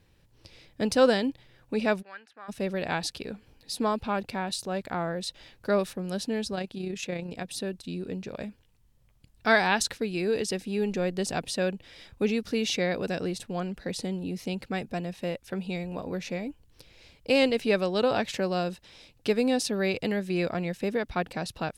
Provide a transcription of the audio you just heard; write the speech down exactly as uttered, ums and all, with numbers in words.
Until then, we have one small favor to ask you. Small podcasts like ours grow from listeners like you sharing the episodes you enjoy. Our ask for you is if you enjoyed this episode, would you please share it with at least one person you think might benefit from hearing what we're sharing? And if you have a little extra love, giving us a rate and review on your favorite podcast platform